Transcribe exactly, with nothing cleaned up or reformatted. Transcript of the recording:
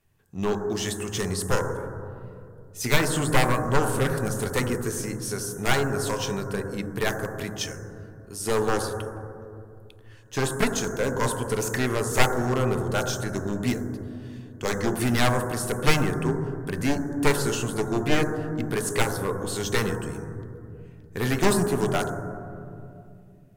но ожесточени спорове. Сега Исус дава нов връх на стратегията си с най-насочената и пряка притча за лозето. Чрез притчата Господ разкрива заговора на водачите да го убият. Той ги обвинява в престъплението, преди те всъщност да го убият, и предсказва осъждението им. Религиозните водачи